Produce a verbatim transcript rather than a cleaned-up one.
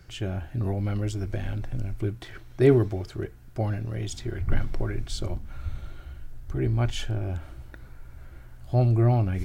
which, uh, enroll members of the band, and I've lived. They were both ra- born and raised here at Grand Portage, so pretty much uh, homegrown, I